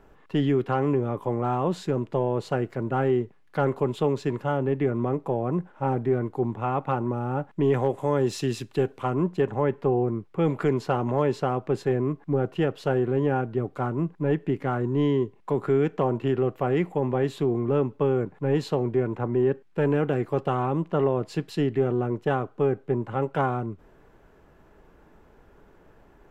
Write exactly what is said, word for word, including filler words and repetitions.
ที่อยู่ทางเหนือของลาวเสื่อมต่อใส่กันได้การขนส่งสินค้าในเดือนมังกรห้าเดือนกุมภาผ่านมามี หกร้อยสี่สิบเจ็ดพันเจ็ดร้อย โตนเพิ่มขึ้น สามร้อยยี่สิบเปอร์เซ็นต์ เมื่อเทียบใส่ระยะเดียวกันในปีกายนี้ก็คือตอนที่รถไฟความไวสูงเริ่มเปิดในสองเดือนทมิตแต่แนวใดก็ตามตลอดสิบสี่เดือนหลังจากเปิดเป็นทางการ